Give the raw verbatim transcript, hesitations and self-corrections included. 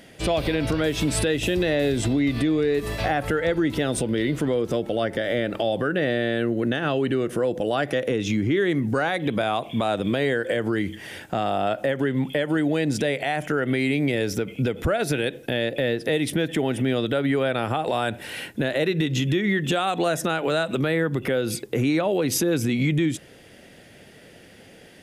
Talk and Information Station, as we do it after every council meeting for both Opelika and Auburn. And now we do it for Opelika, as you hear him bragged about by the mayor every uh, every every Wednesday after a meeting. As the, the president, as Eddie Smith joins me on the W N I hotline. Now, Eddie, did you do your job last night without the mayor? Because he always says that you do.